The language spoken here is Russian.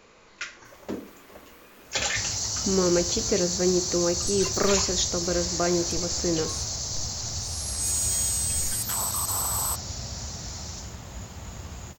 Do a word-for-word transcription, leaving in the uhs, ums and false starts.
Мама читера звонит тумаки и просят, чтобы разбанить его сына.